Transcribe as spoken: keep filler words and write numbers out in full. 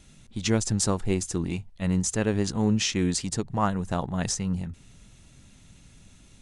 He dressed himself hastily, and instead of his own shoes he took mine without my seeing him.